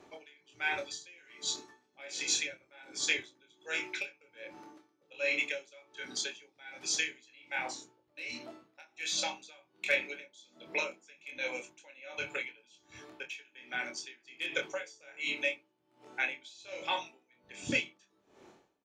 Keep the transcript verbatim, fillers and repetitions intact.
probably was man of the series. I C C had the man of the series. There's a great clip of it. The lady goes up to him and says, "You're man of the series," and he mouths, "Me?" That just sums up Kane Williamson, the bloke, thinking there were twenty other cricketers that should have been man of the series. He did the press that evening, and he was so humble in defeat